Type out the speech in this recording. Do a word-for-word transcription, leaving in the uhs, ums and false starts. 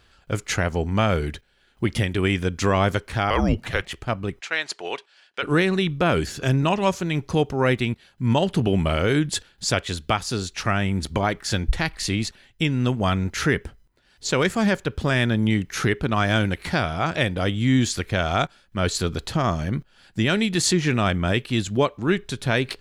of travel mode. We tend to either drive a car or catch public transport, but rarely both, and not often incorporating multiple modes, such as buses, trains, bikes and taxis, in the one trip. So if I have to plan a new trip and I own a car, and I use the car most of the time, the only decision I make is what route to take